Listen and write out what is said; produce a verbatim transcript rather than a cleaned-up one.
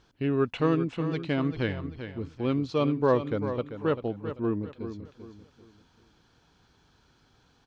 He returned from the campaign with limbs unbroken but crippled with rheumatism.